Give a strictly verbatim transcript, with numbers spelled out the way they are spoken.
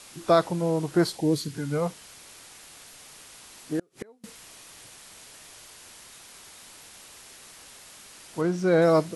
um taco no, no pescoço, entendeu? Eu, eu... Pois é, ela,